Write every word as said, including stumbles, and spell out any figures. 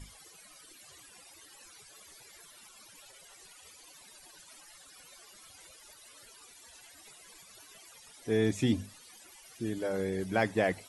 Eh, sí, sí, la de Blackjack.